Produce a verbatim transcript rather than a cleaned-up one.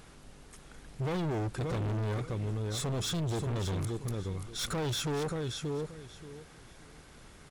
害を受けた者やその親族などが仕返しを